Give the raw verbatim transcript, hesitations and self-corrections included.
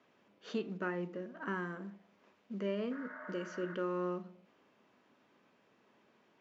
hit by the ah then there's a door